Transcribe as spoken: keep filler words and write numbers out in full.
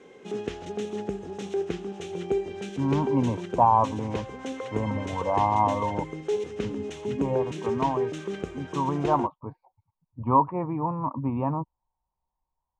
inestable, demorado, incierto, ¿no? Es, y tú digamos, pues yo que vivo en- vivía en un